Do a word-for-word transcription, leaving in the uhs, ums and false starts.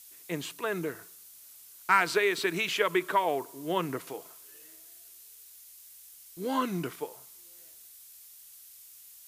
in splendor. Isaiah said, he shall be called Wonderful. Wonderful.